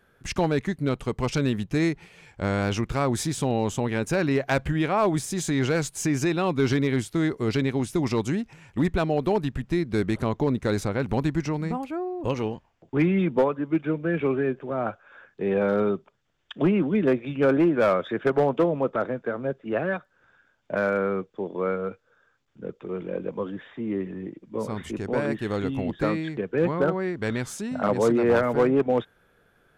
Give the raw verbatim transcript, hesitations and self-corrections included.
Je suis convaincu que notre prochain invité euh, ajoutera aussi son, son grain de sel et appuiera aussi ses gestes, ses élans de générosité, euh, générosité aujourd'hui. Louis Plamondon, député de Bécancour-Nicolet-Sorel. Bon début de journée. Bonjour. Bonjour. Oui, bon début de journée, José et toi. Et euh, oui, oui, le guignolé, là, j'ai fait mon don, moi, par Internet hier euh, pour euh, notre, la, la Mauricie. Et, bon, Centre du Québec, Eva Le Comté. Centre du Québec, oui, oui, bien merci. Envoyez, envoyez mon...